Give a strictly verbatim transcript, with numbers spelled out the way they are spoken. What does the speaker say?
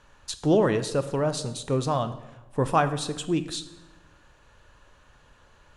This glorious efflorescence goes on for five or six weeks.